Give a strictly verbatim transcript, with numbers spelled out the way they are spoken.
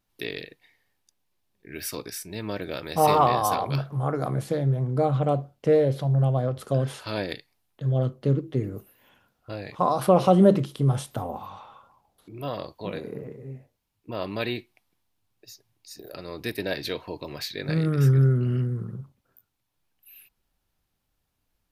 てるそうですね、丸亀製麺さああ、んが。ま丸亀製麺が払ってその名前を使わせはい。てもらってるっていう。はい。はあ、それ初めて聞きましたわ。まあ、これ、えまあ、あんまり、しあの、出てない情報かもしれー、うないですけど。うん。んうん。